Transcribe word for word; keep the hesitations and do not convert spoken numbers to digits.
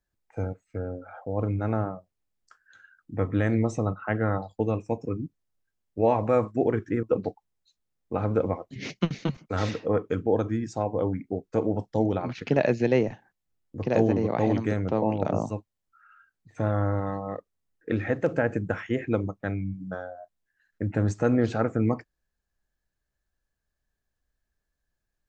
في حوار ان انا ببلان مثلا حاجه هاخدها الفتره دي، واقع بقى في بؤره ايه، ابدا بكره، لا هبدا بعد، لا هبدا. البؤره دي صعبه قوي وبت- وبتطول على فكره. مشكلة أزلية. مشكلة بتطول أزلية بتطول وأحيانا جامد، بتطول اه اه. بالظبط. فالحته بتاعت الدحيح لما كان انت مستني مش عارف المكتب